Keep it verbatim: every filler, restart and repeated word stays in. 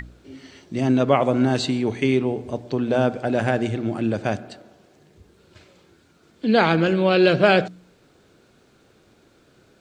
لأن بعض الناس يحيل الطلاب على هذه المؤلفات. نعم، المؤلفات